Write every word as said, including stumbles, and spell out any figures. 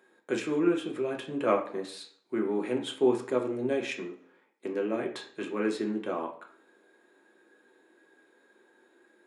As rulers of light and darkness, we will henceforth govern the nation, in the light as well as in the dark.